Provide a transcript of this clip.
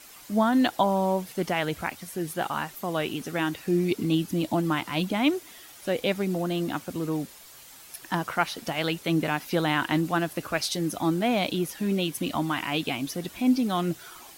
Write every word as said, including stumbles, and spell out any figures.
one of the daily practices that I follow is around who needs me on my A game. So every morning I've got a little uh, Crush It Daily thing that I fill out, and one of the questions on there is who needs me on my A game. So depending on